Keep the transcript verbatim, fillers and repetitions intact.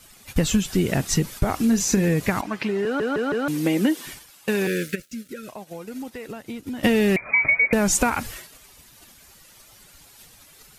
Jeg synes, det er til børnenes øh, gavn og glæde. Mande, øh, værdier og rollemodeller ind øh, deres start.